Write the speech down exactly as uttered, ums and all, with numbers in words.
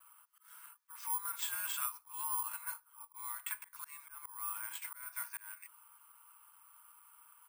Performances of Glan are typically memorized rather than